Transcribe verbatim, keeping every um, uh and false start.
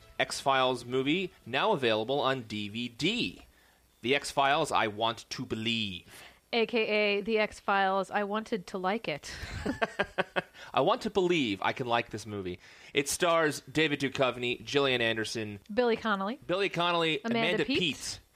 X-Files movie, now available on D V D. The X-Files, I Want to Believe. A K A The X-Files, I Wanted to Like It. I want to believe I can like this movie. It stars David Duchovny, Gillian Anderson, Billy Connolly, Billy Connolly, Amanda, Amanda Peet. Peet.